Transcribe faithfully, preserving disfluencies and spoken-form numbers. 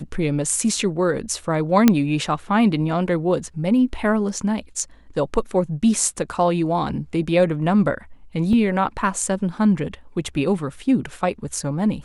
Priamus, cease your words, for I warn you ye shall find in yonder woods many perilous knights. They'll put forth beasts to call you on, they be out of number, and ye are not past seven hundred, which be over few to fight with so many.